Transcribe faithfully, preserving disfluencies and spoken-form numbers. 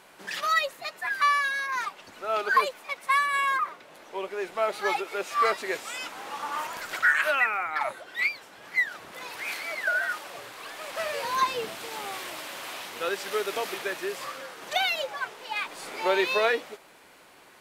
Moist attack! No, look Moist at, attack! Oh, look at these mouse rods, they're scratching us. Ah! So this is where the bumpy bit is. Really bumpy, actually. Ready, Frey?